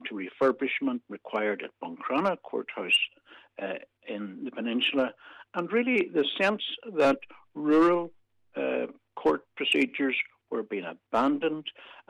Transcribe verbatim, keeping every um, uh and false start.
to refurbishment required at Buncrana Courthouse uh, in the peninsula, and really the sense that rural uh, court procedures were being abandoned,